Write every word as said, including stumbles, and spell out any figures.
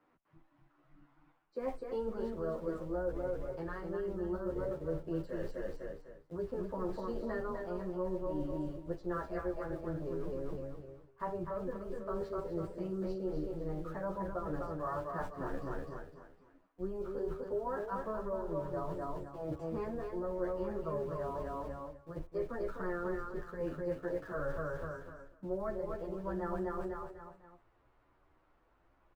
Jet's English will is loaded, and I mean loaded with features. We can form sheet metal and roll beads, which not everyone can do. Having both of these functions in the same machine is an incredible bonus for our customers. We include four upper rolling wheels and ten lower anvil wheels with different crowns to create different curves, more than anyone else.